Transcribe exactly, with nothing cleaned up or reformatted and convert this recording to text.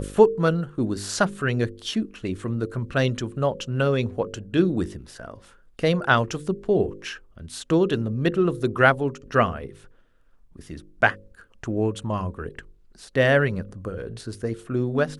footman, who was suffering acutely from the complaint of not knowing what to do with himself, came out of the porch and stood in the middle of the gravelled drive, with his back towards Margaret, staring at the birds as they flew westward.